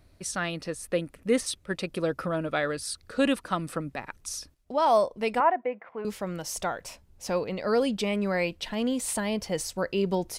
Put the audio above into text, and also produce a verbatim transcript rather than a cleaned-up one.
Scientists think this particular coronavirus could have come from bats. Well, they got a big clue from the start. So in early January, Chinese scientists were able